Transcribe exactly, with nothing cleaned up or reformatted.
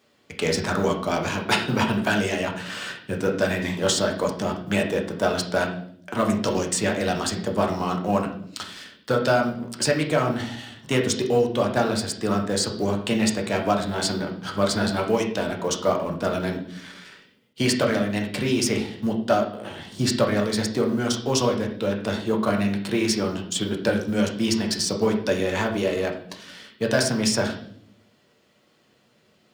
tekee sitä ruokaa vähän, vähän väliä ja, ja tota, niin jossain kohtaa mietin, että tällaista ravintoloitsija elämä sitten varmaan on. Tota, se mikä on tietysti outoa tällaisessa tilanteessa puhua kenestäkään varsinaisena, varsinaisena voittajana, koska on tällainen historiallinen kriisi, mutta historiallisesti on myös osoitettu, että jokainen kriisi on synnyttänyt myös bisneksessä voittajia ja häviäjiä. Ja tässä missä